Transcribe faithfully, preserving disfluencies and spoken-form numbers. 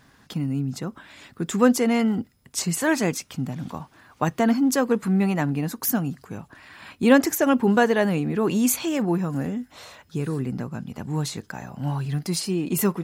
지키는 의미죠. 그리고 두 번째는 질서를 잘 지킨다는 거. 왔다는 흔적을 분명히 남기는 속성이 있고요. 이런 특성을 본받으라는 의미로 이 세 개의 모형을 예로 올린다고 합니다. 무엇일까요? 어, 이런 뜻이 있었군요.